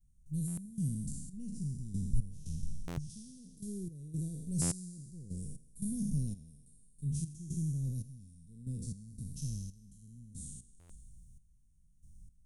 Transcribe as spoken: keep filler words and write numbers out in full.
Never mind, let him be impatient. You shall not go away without blessing your boy. Come up, Alack. And she took him by the hand and led him like a child into the nursery.